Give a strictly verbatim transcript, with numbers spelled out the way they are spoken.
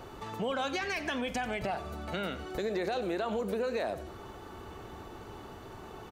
Mood हो गया ना एकदम मीठा मीठा। हम्म लेकिन जेठालाल मेरा मूड बिगड़ गया।